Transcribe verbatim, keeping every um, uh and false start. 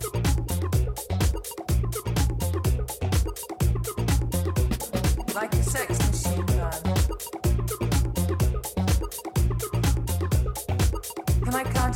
Like a sex machine gun. Can I contact